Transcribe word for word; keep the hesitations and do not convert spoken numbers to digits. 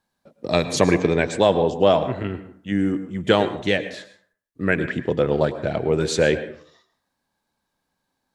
uh, somebody for the next level as well. Mm-hmm. You you don't get many people that are like that, where they say,